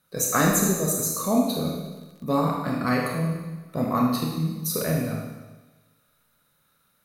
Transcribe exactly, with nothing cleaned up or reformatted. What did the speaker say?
Das Einzige, was es konnte, war ein Icon beim Antippen zu ändern.